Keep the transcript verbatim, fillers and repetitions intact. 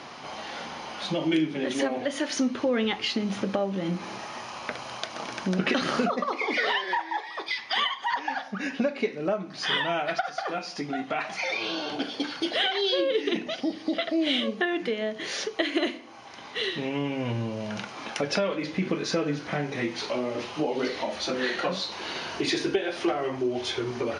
It's not moving let's as well. Have, let's have some pouring action into the bowling. Look at, Look at the lumps in that. That's disgustingly bad. Oh dear. Mm. I tell you what, these people that sell these pancakes are what a rip-off. So it costs. It's just a bit of flour and water and butter.